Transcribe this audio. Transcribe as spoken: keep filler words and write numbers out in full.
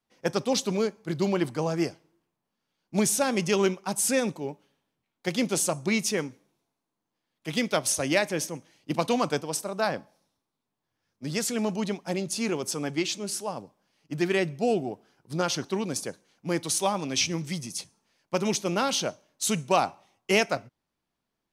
Это то, что мы придумали в голове. Мы сами делаем оценку каким-то событиям, каким-то обстоятельствам, и потом от этого страдаем. Но если мы будем ориентироваться на вечную славу и доверять Богу в наших трудностях, мы эту славу начнем видеть. Потому что наша судьба – это